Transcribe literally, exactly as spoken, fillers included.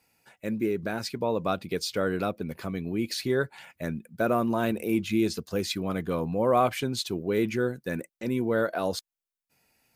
N B A basketball about to get started up in the coming weeks here, and BetOnline A G is the place you want to go. More options to wager than anywhere else.